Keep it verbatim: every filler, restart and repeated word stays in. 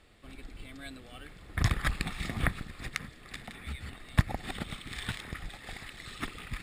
Want to get the camera in the water?